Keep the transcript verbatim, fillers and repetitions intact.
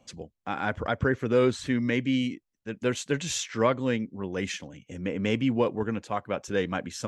I, I pray for those who maybe they're, they're just struggling relationally. And may, maybe what we're going to talk about today might be